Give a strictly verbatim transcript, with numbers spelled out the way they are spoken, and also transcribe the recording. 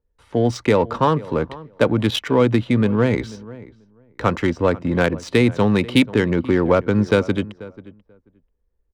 full-scale conflict that would destroy the human race. Countries like the United States only keep their nuclear weapons as a